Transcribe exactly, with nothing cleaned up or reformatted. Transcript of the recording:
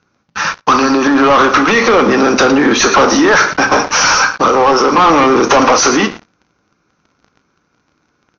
On est un élu de la République, bien entendu, c'est pas d'hier. Malheureusement, le temps passe vite.